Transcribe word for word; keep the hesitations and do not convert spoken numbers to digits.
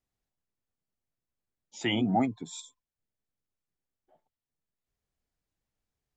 Sim, muitos.